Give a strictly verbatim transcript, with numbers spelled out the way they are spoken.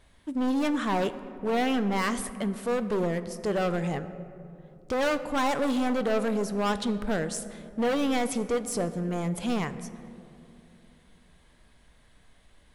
medium height, wearing a mask and full beard, stood over him. Darrow quietly handed over his watch and purse, noting as he did so the man's hands.